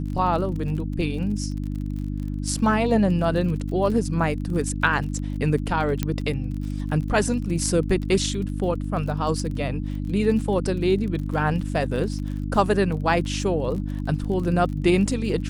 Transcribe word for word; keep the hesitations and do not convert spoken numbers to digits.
parlor window panes, smiling and nodding with all his might to his aunt in the carriage within. And presently Sir Pitt issued forth from the house again, leading forth a lady with grand feathers, covered in a white shawl, and holding up daintily a